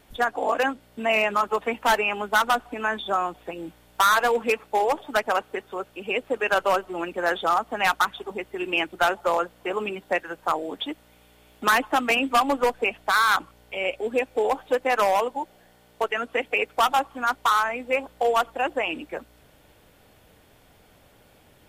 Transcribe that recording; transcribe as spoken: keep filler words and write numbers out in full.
que agora, né, nós ofertaremos a vacina Janssen para o reforço daquelas pessoas que receberam a dose única da Janssen, né, a partir do recebimento das doses pelo Ministério da Saúde, mas também vamos ofertar é, o reforço heterólogo, podendo ser feito com a vacina Pfizer ou AstraZeneca.